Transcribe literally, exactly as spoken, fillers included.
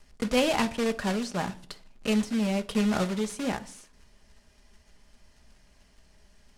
The day after the Cutters left, Ántonia came over to see us.